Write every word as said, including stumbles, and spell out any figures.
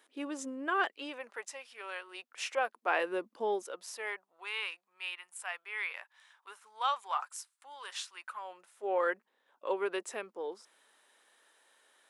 He was not even particularly struck by the Pole's absurd wig made in Siberia, with love locks foolishly combed forward over the temples.